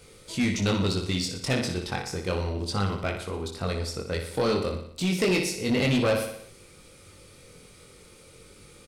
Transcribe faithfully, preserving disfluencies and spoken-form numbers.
huge numbers of these attempted attacks that go on all the time, and banks are always telling us that they foil them. Do you think it's in any way